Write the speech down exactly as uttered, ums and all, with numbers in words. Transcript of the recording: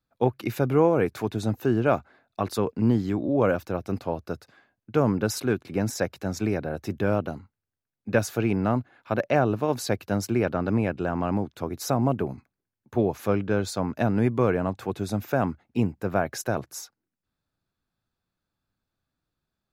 Och i februari tjugohundrafyra, alltså nio år efter attentatet, dömdes slutligen sektens ledare till döden. Dessförinnan hade elva av sektens ledande medlemmar mottagit samma dom. Påföljder som ännu i början av tjugohundrafem inte verkställts.